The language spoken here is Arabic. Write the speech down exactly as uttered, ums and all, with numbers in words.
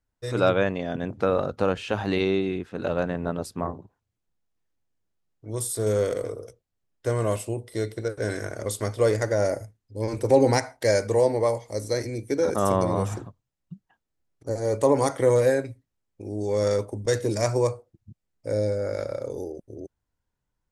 في تاني. الاغاني يعني انت ترشح لي ايه في الاغاني ان انا اسمعه؟ بص، آه، تامر عاشور كده كده يعني، لو سمعت له اي حاجه، لو انت طالبه معاك دراما بقى وحزيني كده، اسمع تامر عاشور. اه. آه، طالبه معاك روقان وكوبايه القهوه، آه،